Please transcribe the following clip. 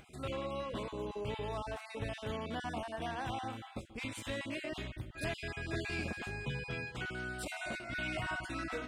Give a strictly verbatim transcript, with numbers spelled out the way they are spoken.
flow. I don't matter. He's singing, take me, take me out to the